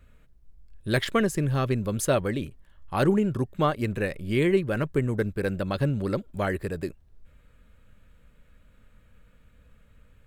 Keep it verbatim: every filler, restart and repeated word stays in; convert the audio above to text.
லக்ஷ்மண சின்ஹாவின் வம்சாவளி அருணின் ருக்மா என்ற ஏழை வனப் பெண்ணுடன் பிறந்த மகன் மூலம் வாழ்கிறது.